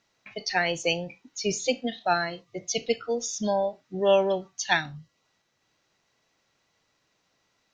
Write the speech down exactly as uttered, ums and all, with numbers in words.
advertising to signify the typical small rural town.